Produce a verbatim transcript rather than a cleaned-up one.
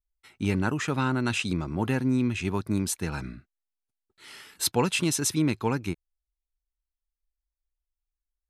je narušován naším moderním životním stylem. Společně se svými kolegy